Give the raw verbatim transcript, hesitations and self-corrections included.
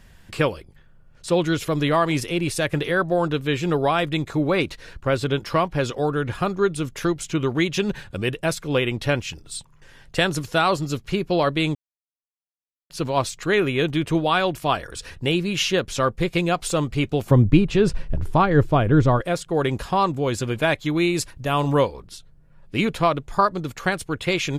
killing. Soldiers from the Army's eighty-second Airborne Division arrived in Kuwait. President Trump has ordered hundreds of troops to the region amid escalating tensions. Tens of thousands of people are being of Australia due to wildfires. Navy ships are picking up some people from beaches, and firefighters are escorting convoys of evacuees down roads. The Utah Department of Transportation